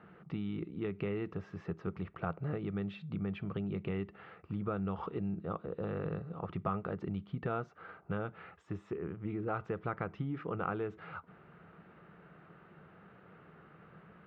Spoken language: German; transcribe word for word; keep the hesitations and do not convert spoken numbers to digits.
die ihr Geld, das ist jetzt wirklich platt, ne? Ihr Mensch, die Menschen bringen ihr Geld lieber noch in, äh, auf die Bank als in die Kitas. Ne? Es ist, wie gesagt, sehr plakativ und alles.